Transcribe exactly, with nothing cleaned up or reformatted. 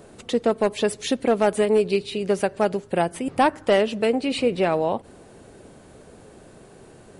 czy to poprzez przyprowadzenie dzieci do zakładów pracy. I tak też będzie się działo